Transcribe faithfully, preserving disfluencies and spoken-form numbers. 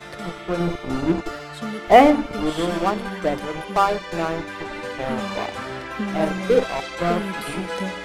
and within one seven five nine six zero one, and date of birth is